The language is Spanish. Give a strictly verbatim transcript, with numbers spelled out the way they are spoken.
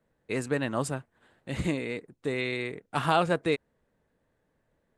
es venenosa. Eh, te, ajá, o sea, te,